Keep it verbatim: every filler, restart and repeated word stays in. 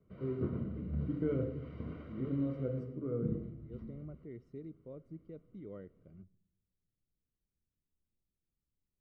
Fica, fica no nosso cabeça cruel aí. Eu tenho uma terceira hipótese que é pior, cara.